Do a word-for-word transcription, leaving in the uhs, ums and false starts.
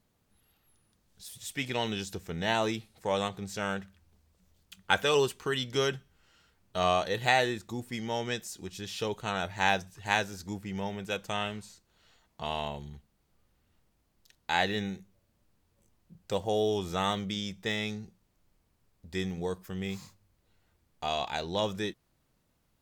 speaking on just the finale, as far as I'm concerned, I thought it was pretty good. Uh, it had its goofy moments, which this show kind of has has its goofy moments at times. Um, I didn't. The whole zombie thing didn't work for me. Uh, I loved it.